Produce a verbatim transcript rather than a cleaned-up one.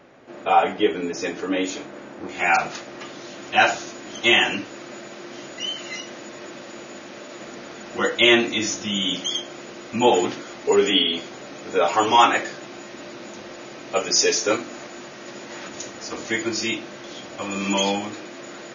uh, given this information. We have Fn, where n is the mode, or the, the harmonic of the system. So frequency of the mode